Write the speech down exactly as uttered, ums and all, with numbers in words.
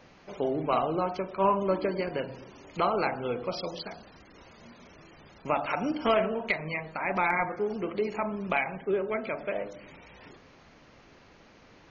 phụ vợ, lo cho con, lo cho gia đình. Đó là người có sâu sắc. Và thảnh thơi không có cằn nhằn. Tại bà mà tôi không được đi thăm bạn tôi ở quán cà phê,